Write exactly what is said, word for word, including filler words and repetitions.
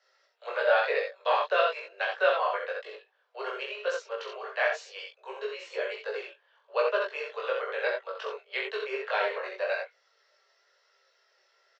முன்னதாக பாக்தாத்தின் நக்தா மாவட்டத்தில் ஒரு மினி பஸ் மற்றும் ஒரு டாக்ஸியை குண்டு வீசி அழித்ததில் ஒன்பது பேர் கொல்லப்பட்டனர் மற்றும் எட்டு பேர் காயமடைந்தனர்.